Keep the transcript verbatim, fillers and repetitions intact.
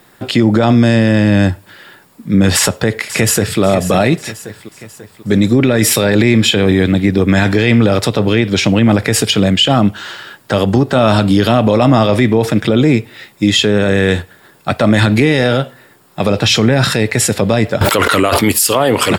כי הוא גם מספק כסף לבית, בניגוד לישראלים שנגיד מהגרים לארצות הברית ושומרים על הכסף שלהם שם, תרבות ההגירה בעולם הערבי באופן כללי, היא שאתה מהגר, אבל אתה שולח כסף הביתה. כלכלת מצרים, חלק